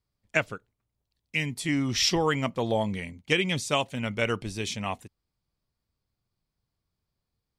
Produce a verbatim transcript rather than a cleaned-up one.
effort into shoring up the long game, getting himself in a better position off the